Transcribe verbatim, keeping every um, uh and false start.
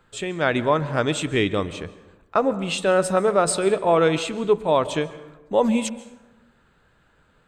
چه این مریوان همه چی پیدا میشه، اما بیشتر از همه وسایل آرایشی بود و پارچه. مام هیچ